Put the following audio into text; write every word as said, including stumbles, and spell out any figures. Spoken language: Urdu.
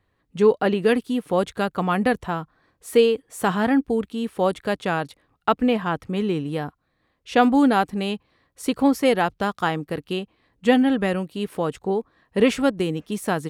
جو علی گڑھ کی فوج کا کمانڈر تھا سے سہارنپور کی فوج کا چارج اپنے ہاتھ میں لے لیا شمبھو ناتھ نے سکھوں سے رابطہ قائم کرکے جنرل بیروں کی فوج کو رشوت دینے کی سازش